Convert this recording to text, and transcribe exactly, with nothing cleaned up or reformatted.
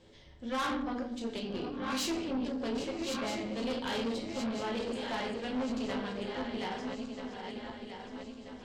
राम भक्त जुटेंगे। विश्व हिंदू परिषद के बैनर तले आयोजित होने वाले इस कार्यक्रम में जिला मंडल